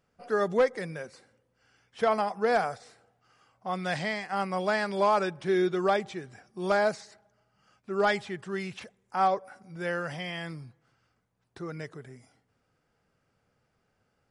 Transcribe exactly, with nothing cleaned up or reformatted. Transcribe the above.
of wickedness shall not rest on the hand, on the land allotted to the righteous, lest the righteous reach out their hand to iniquity.